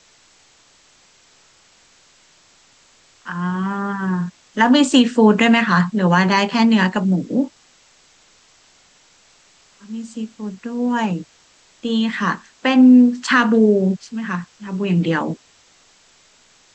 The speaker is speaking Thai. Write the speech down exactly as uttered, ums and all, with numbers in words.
อ่าแล้วมีซีฟู้ดด้วยไหมคะหรือว่าได้แค่เนื้อกับหมูมีซีฟู้ดด้วยดีค่ะเป็นชาบูใช่ไหมคะชาบูอย่างเดียว